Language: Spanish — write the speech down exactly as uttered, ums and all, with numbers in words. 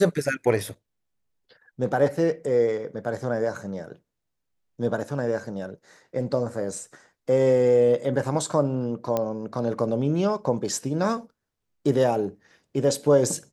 empezar por eso. Me parece, eh, me parece una idea genial. Me parece una idea genial. Entonces, eh, empezamos con, con- con el condominio, con piscina, ideal. Y después,